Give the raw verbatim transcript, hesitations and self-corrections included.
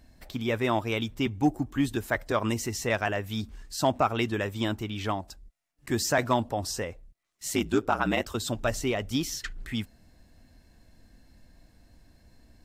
qu'il y avait en réalité beaucoup plus de facteurs nécessaires à la vie, sans parler de la vie intelligente, que Sagan pensait. Ces deux paramètres sont passés à dix, puis